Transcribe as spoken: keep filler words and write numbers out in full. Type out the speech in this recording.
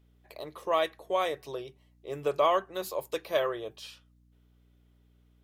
and cried quietly in the darkness of the carriage.